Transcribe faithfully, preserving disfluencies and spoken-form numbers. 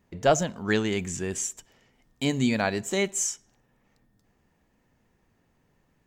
It doesn't really exist in the United States.